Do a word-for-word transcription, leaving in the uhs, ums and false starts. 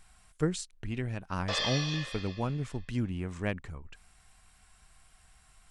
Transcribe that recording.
First, Peter had eyes only for the wonderful beauty of Redcoat.